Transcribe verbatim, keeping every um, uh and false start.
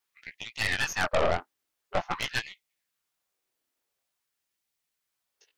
Interesa para la familia,